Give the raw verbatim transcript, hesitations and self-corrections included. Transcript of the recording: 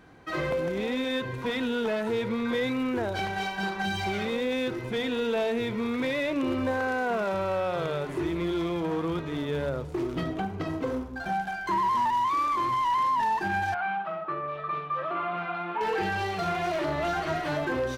يطفي اللهب منا يطفي اللهب منا زين الورود يا فل.